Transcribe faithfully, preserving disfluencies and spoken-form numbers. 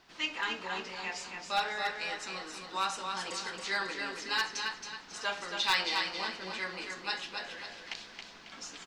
I think I'm going to have some butter and some of the blossom honey from Germany. It's not stuff from China. The one from Germany is much, much better.